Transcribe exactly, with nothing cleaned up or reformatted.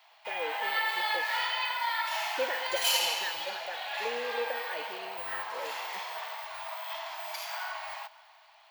ใช่ที่ที่สุดที่แบบอยากจะแนะนำว่าแบบรีบไม่ต้องไปที่นี่นะอะไรอย่างเงี้ย